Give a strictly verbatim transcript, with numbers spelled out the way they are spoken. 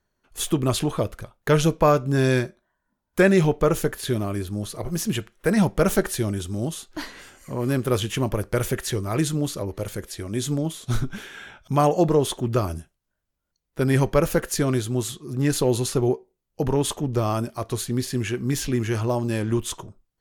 vstup na sluchátka. Každopádne ten jeho perfekcionalizmus, a myslím, že ten jeho perfekcionizmus, neviem teraz, či mám povedať perfekcionalizmus alebo perfekcionizmus, mal obrovskú daň. Ten jeho perfekcionizmus niesol zo sebou obrovskú daň a to si myslím, že, myslím, že hlavne ľudskú.